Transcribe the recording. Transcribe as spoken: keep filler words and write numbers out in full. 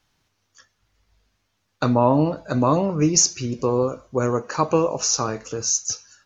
Among among these people were a couple of cyclists.